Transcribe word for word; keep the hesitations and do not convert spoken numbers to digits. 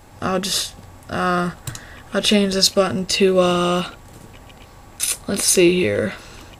I'll just uh, I'll change this button to uh, let's see here.